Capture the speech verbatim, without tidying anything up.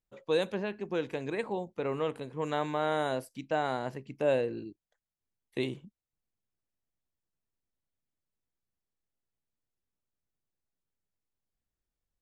Podrían pensar que por el cangrejo, pero no, el cangrejo nada más quita, se quita el... Sí.